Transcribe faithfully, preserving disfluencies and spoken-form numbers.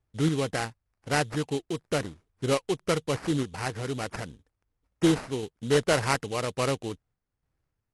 दुईवटा राज्यको उत्तरी र उत्तर पश्चिमी भागहरूमा छन्। तेस्रो नेतरहाट वरपरको